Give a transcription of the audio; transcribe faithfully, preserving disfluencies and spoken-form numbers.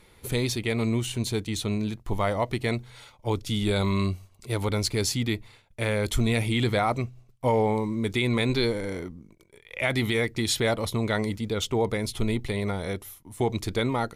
fase igen, og nu synes jeg, at de er sådan lidt på vej op igen, og de, øhm, ja, hvordan skal jeg sige det, øh, turnerer hele verden, og med det en mente, øh, er det virkelig svært også nogle gange i de der store bands turnéplaner at få dem til Danmark,